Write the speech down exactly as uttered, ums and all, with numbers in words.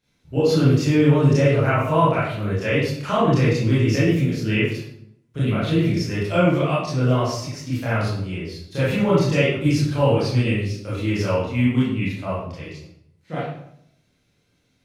What sort of material you want to date or how far back you want to date. Carbon dating really is anything that's lived, pretty much anything that's lived, over up to the last sixty thousand years. So if you want to date a piece of coal that's millions of years old, you wouldn't use carbon dating. Right.